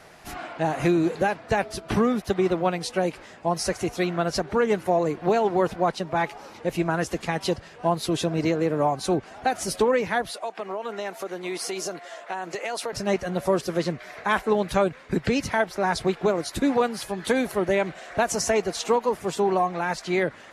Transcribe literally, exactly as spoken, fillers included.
Uh, who that that proved to be the winning strike on sixty-three minutes. A brilliant volley, well worth watching back if you manage to catch it on social media later on. So that's the story. Harps up and running then for the new season. And elsewhere tonight in the First Division, Athlone Town, who beat Harps last week. Well, it's two wins from two for them. That's a side that struggled for so long last year.